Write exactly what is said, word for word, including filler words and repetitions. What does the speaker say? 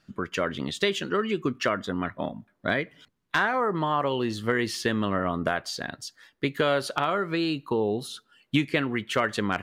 for charging stations, or you could charge them at home, right? Our model is very similar on that sense, because our vehicles, you can recharge them at